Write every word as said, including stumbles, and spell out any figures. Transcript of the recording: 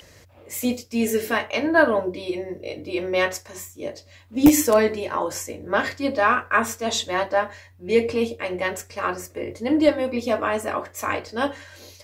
sieht diese Veränderung, die, in, die im März passiert, wie soll die aussehen? Mach dir da Ass der Schwerter wirklich ein ganz klares Bild. Nimm dir möglicherweise auch Zeit, ne?